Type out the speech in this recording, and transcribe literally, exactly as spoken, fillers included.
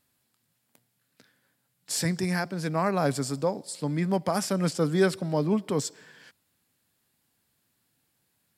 Same thing happens in our lives as adults. Lo mismo pasa en nuestras vidas como adultos.